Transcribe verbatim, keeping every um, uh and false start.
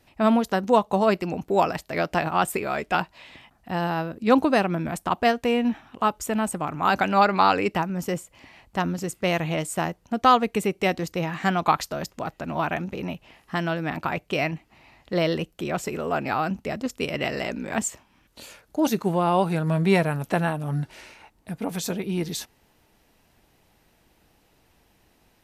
Ja mä muistan, että Vuokko hoiti mun puolesta jotain asioita. Öö, jonkun verran me myös tapeltiin lapsena, se varmaan aika normaalia tämmöisessä, tämmöisessä perheessä. Et, no Talvikki sitten tietysti, hän on kaksitoista vuotta nuorempi, niin hän oli meidän kaikkien lellikki jo silloin ja on tietysti edelleen myös. Kuusi kuvaa ohjelman vieraana tänään on professori Iiris